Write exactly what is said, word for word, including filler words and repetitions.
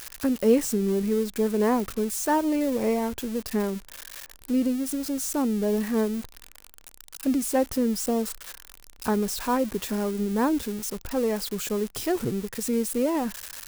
And Aeson, when he was driven out, went sadly away out of the town, leading his little son by the hand. And he said to himself, I must hide the child in the mountains, or Peleus will surely kill him, because he is the heir,